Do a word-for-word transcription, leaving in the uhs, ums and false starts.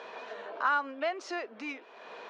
aan mensen die